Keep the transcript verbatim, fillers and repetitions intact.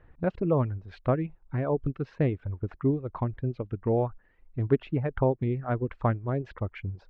Left alone in the study, I opened the safe and withdrew the contents of the drawer in which he had told me I would find my instructions.